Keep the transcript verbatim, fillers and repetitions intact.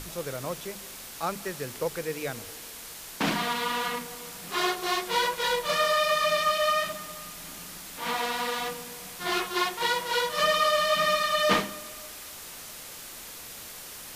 de la noche antes del toque de Diana.